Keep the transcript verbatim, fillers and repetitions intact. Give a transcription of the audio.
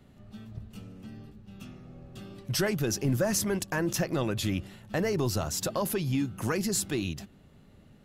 Draper's investment and technology enables us to offer you greater speed,